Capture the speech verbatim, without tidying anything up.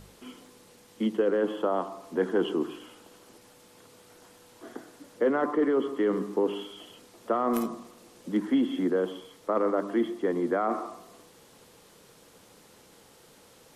y Teresa de Jesús. En aquellos tiempos tan difíciles para la cristianidad,